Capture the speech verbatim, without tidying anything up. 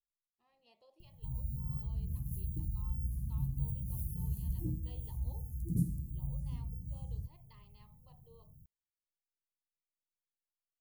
À, nhà tôi thích ăn lẩu, trời ơi, đặc biệt là con con tôi với chồng tôi nha, là một cây lẩu, lẩu nào cũng chơi được hết, đài nào cũng bật được.